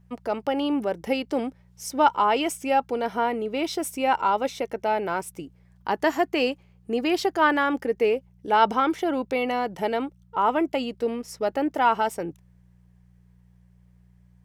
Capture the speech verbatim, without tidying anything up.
कम्पनीं वर्धयितुं स्व आयस्य पुनः निवेशस्य आवश्यकता नास्ति, अतः ते निवेशकानां कृते लाभांशरूपेण धनम् आवंटयितुं स्वतन्त्राः सन्ति।